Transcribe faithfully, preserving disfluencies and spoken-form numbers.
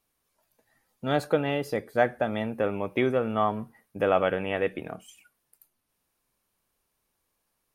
No es coneix exactament el motiu del nom de la baronia de Pinós.